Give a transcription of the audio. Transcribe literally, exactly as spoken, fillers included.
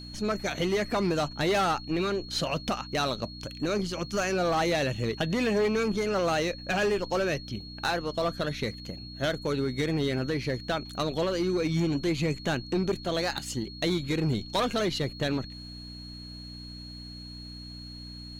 marka xilliya kamida ayaa niman socota yaa la qabtay nimankii socotada in la laayaa la rabay hadii la rabay nimankii in la laayo waxa la qolobaatiin arba qolo kala sheegteen heerkooda way garanayeen haday sheegtaan ama qolada iyagu ay yihiin haday sheegtaan in birta laga asli ay garanayeen qolo kala sheegtaan marka